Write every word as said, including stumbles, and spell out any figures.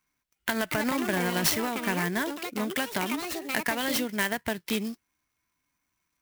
En la penombra de la seva alcabana, l'oncle Tom acaba la jornada partint